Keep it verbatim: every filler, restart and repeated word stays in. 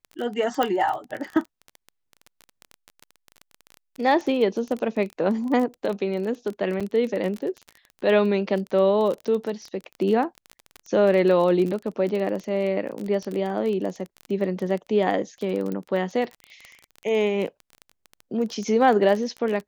los días soleados, ¿verdad? No, sí, eso está perfecto. Opiniones totalmente diferentes, pero me encantó tu perspectiva sobre lo lindo que puede llegar a ser un día soleado y las ac- diferentes actividades que uno puede hacer. Eh, Muchísimas gracias por la